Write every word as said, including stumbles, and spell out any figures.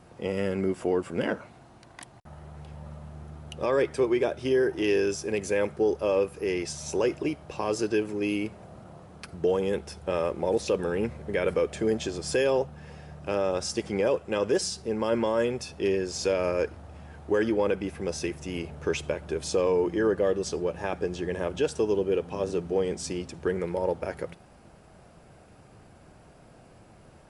and move forward from there. Alright, so what we got here is an example of a slightly positively buoyant uh, model submarine. We got about two inches of sail uh, sticking out. Now this, in my mind, is uh, where you want to be from a safety perspective. So irregardless of what happens, you're going to have just a little bit of positive buoyancy to bring the model back up.